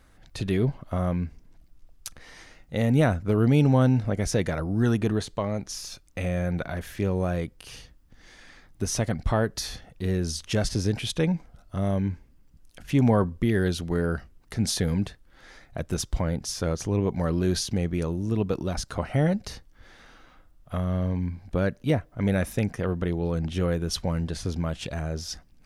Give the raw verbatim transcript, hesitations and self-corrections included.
to do. Um, and yeah, the Ramin one, like I said, got a really good response, and I feel like the second part is just as interesting. Um, a few more beers were consumed at this point, so it's a little bit more loose, maybe a little bit less coherent. Um, but yeah, I mean, I think everybody will enjoy this one just as much as